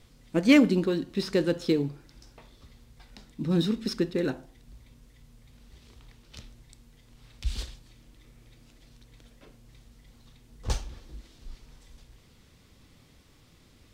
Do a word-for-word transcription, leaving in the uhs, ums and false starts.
Adieu, puisque adieu. Bonjour, puisque tu es là.